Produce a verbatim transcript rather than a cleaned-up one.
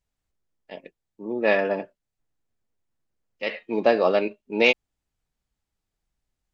À, như là là người ta gọi là nem